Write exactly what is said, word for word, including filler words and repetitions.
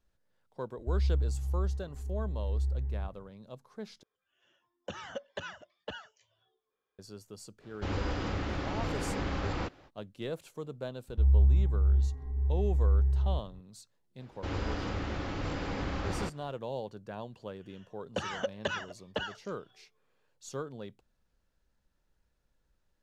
Corporate worship is first and foremost a gathering of Christians. This is the superiority of prophecy, a gift for the benefit of believers, over tongues in corporate worship. This is not at all to downplay the importance of evangelism for the church. Certainly,